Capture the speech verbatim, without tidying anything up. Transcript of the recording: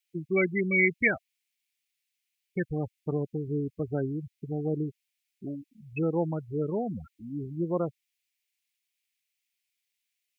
изгладимые пятна. Это остроты вы позаимствовали у Джерома Джерома из его рассказа.